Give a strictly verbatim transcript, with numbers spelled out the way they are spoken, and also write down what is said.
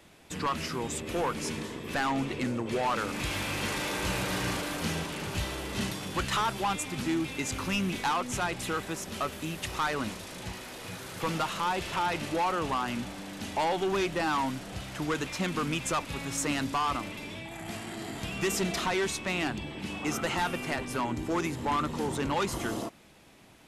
structural supports found in the water. What Todd wants to do is clean the outside surface of each piling, from the high tide water line all the way down to where the timber meets up with the sand bottom. This entire span is the habitat zone for these barnacles and oysters.